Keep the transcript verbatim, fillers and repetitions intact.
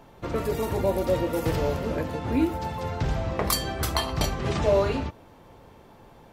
Proprio poco poco poco poco poco, ecco qui. E poi